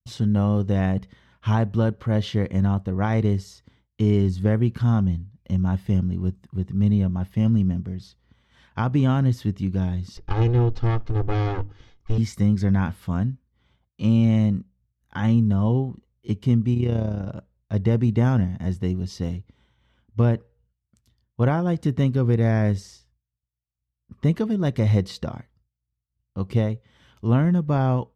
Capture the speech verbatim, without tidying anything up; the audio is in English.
Also know that high blood pressure and arthritis is very common in my family with, with many of my family members. I'll be honest with you guys. I know talking about these things are not fun. And I know it can be a, a Debbie Downer, as they would say. But what I like to think of it as, think of it like a head start. Okay? Learn about